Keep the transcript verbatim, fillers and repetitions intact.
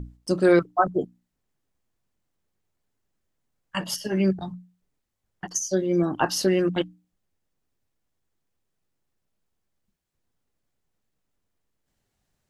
Donc, euh, moi, j'ai- absolument, absolument, absolument.